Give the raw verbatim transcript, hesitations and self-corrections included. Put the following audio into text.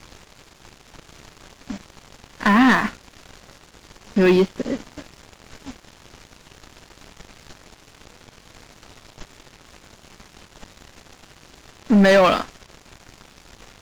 啊，有意思。没有了。